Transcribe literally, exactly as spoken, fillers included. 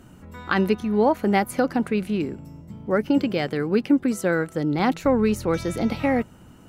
I'm Vicki Wolf, and that's Hill Country View. Working together, we can preserve the natural resources and heritage